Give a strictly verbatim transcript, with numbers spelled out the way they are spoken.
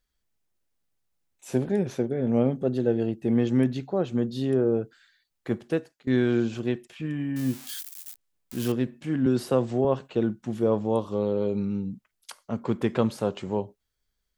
C'est vrai, c'est vrai, elle m'a même pas dit la vérité. Mais je me dis quoi? Je me dis euh, que peut-être que j'aurais pu, j'aurais pu le savoir qu'elle pouvait avoir euh, un côté comme ça, tu vois.